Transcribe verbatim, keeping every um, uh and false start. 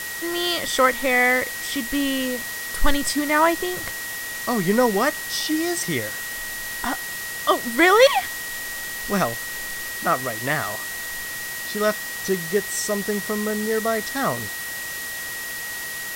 Me, short hair. She'd be twenty-two now, I think. Oh, you know what? She is here. Uh, oh, really? Well, not right now. She left to get something from a nearby town.